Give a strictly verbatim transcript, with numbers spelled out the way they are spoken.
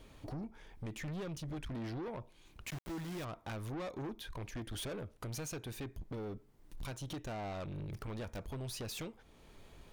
mais tu lis un petit peu tous les jours. Tu peux lire à voix haute quand tu es tout seul. Comme ça, ça te fait euh, pratiquer ta, comment dire, ta prononciation.